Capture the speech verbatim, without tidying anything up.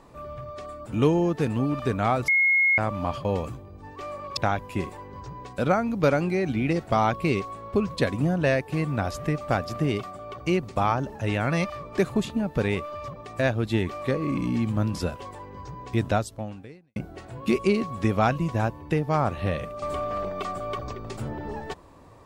लो ते नूर दे नाल माहौल टाके रंग बरंगे लीड़े पा के फुल झड़ियां लैके नसते भजदे ए बाल अयाणे ते खुशियां भरे एहो जे कई मंजर ये दस पाउंडे ने कि ए दिवाली दा त्योहार है।